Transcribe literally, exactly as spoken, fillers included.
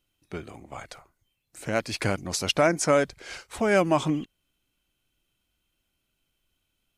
Bildung weiter. Fertigkeiten aus der Steinzeit, Feuer machen,